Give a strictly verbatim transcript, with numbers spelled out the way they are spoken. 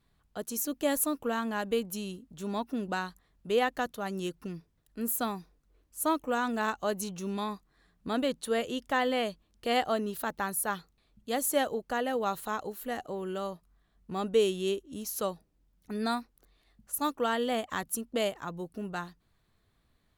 Oti suke son kloanga bedi jumo kungba beya katwa nyekun nson son kloanga odi jumo mobe tue ikale ke oni fatansa yese ukale wafa ufle olo mobe ye iso no son kloale atikpe abokunba